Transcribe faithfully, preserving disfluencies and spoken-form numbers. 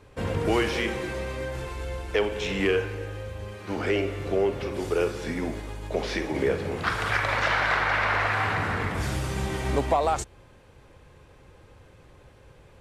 Hoje é o dia do reencontro do Brasil consigo mesmo. No Palácio